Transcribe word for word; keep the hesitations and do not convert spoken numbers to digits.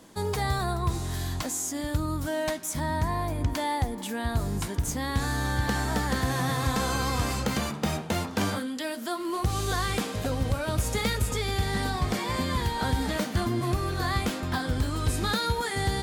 Down a silver tide that drowns the town. Under the moonlight, the world stands still. Under the moonlight, I lose my will.